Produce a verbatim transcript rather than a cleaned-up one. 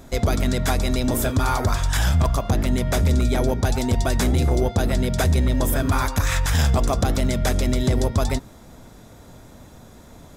They bagging it, bagging it, move mawa. Oko bagging it, bagging it, yawo bagging it, bagging it, ho bagging it, bagging it, move maka. Oko bagging it, bagging it, lewo bagging.